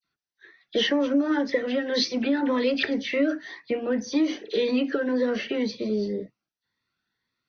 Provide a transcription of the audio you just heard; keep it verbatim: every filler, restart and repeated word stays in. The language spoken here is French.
Les changements interviennent aussi bien dans l'écriture, les motifs et l'iconographie utilisés.